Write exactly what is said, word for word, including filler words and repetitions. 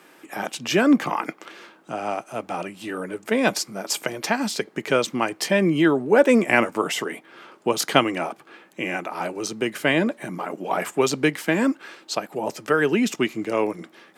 at Gen Con uh, about a year in advance. And that's fantastic because my ten-year wedding anniversary was coming up. And I was a big fan, and my wife was a big fan. It's like, well, at the very least, we can go and